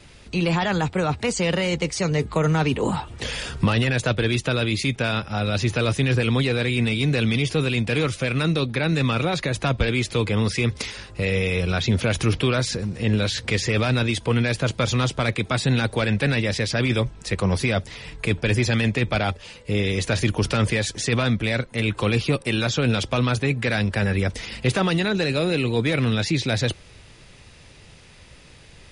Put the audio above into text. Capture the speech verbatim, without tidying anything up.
y les harán las pruebas P C R de detección del coronavirus. Mañana está prevista la visita a las instalaciones del muelle de Arguineguín del ministro del Interior, Fernando Grande Marlaska. Está previsto que anuncie eh, las infraestructuras en las que se van a disponer a estas personas para que pasen la cuarentena. Ya se ha sabido, se conocía que precisamente para eh, estas circunstancias se va a emplear el colegio El Laso en Las Palmas de Gran Canaria. Esta mañana el delegado del Gobierno en las islas